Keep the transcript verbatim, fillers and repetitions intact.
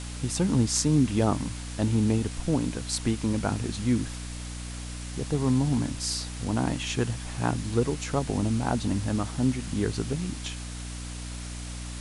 He certainly seemed young, and he made a point of speaking about his youth. Yet there were moments when I should have had little trouble in imagining him a hundred years of age.